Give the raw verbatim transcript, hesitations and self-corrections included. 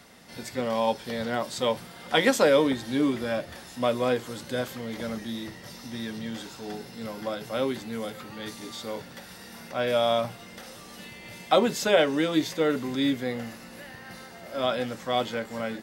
it's going to all pan out. So I guess I always knew that my life was definitely going to be be a musical, you know, life. I always knew I could make it. So I uh, I would say I really started believing uh, in the project when I